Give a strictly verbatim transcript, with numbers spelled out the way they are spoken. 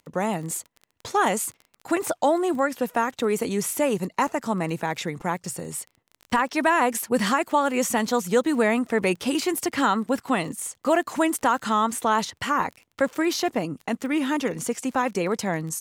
brands. Plus, Quince only works with factories that use safe and ethical manufacturing practices. Pack your bags with high-quality essentials you'll be wearing for vacations to come with Quince. Go to quince.com slash pack for free shipping and three sixty-five day returns.